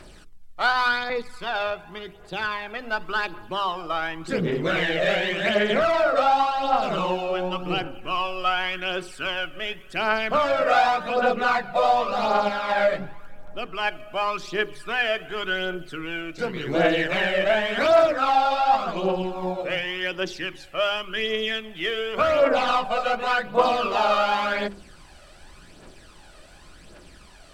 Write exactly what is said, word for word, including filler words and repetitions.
I served me time in the black ball line. Timmy way, hey, hey, hurrah! Oh, in the black ball line, I served me time. Hurrah for the black ball line! The black ball ships, they're good and true. Timmy way, hey, hey, hurrah! Oh, they are the ships for me and you. Hurrah for the black ball line!